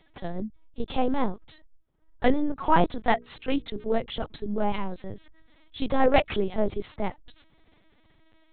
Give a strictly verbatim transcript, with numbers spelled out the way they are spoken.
turn, he came out, and in the quiet of that street of workshops and warehouses, she directly heard his steps.